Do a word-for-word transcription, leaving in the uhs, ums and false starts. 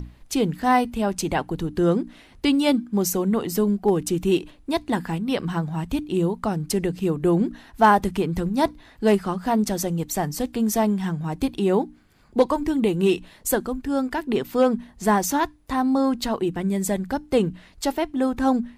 triển khai theo chỉ đạo của Thủ tướng. Tuy nhiên, một số nội dung của chỉ thị, nhất là khái niệm hàng hóa thiết yếu còn chưa được hiểu đúng và thực hiện thống nhất, gây khó khăn cho doanh nghiệp sản xuất kinh doanh hàng hóa thiết yếu. Bộ Công Thương đề nghị Sở Công Thương các địa phương rà soát, tham mưu cho Ủy ban Nhân dân cấp tỉnh cho phép lưu thông